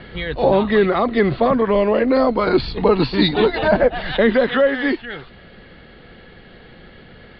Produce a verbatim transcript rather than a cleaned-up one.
Here oh, I'm getting, like I'm getting fondled on right now by, by the seat. Look at that. Ain't that crazy?